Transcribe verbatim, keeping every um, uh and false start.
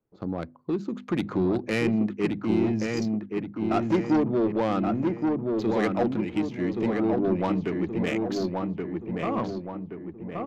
So I'm like, well, this looks pretty cool, and it is, and it is. I think World War One. I think World War One. So it's like an alternate history. It's like an World War One, but with mechs. One, but with mechs. One, but with mechs.